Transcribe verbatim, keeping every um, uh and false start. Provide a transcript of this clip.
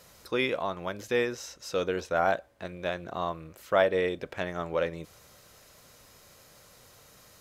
on Wednesdays, so there's that, and then um, Friday, depending on what I need.